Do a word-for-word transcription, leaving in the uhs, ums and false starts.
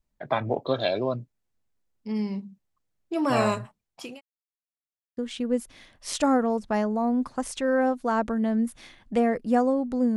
toàn bộ cơ thể luôn. Ừ. Nhưng mà Ờ, chị nghe So she was startled by a long cluster of laburnums, their yellow blooms